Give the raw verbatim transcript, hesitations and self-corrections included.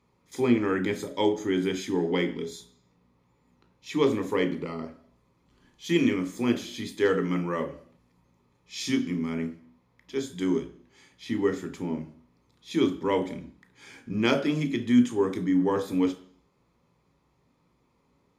flinging her against the oak tree as if she were weightless. She wasn't afraid to die. She didn't even flinch as she stared at Monroe. "Shoot me, Money. Just do it," she whispered to him. She was broken. Nothing he could do to her could be worse than what